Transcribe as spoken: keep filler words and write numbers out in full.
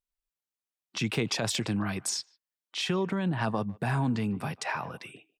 G K Chesterton writes, "Children have abounding vitality.